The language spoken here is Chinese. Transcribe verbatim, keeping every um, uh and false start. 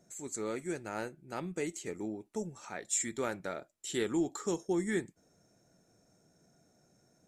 负责越南南北铁路洞海区段的铁路客货运。